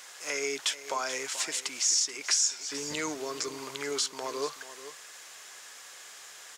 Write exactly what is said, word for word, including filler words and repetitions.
eight by fifty-six, the new one, the newest model.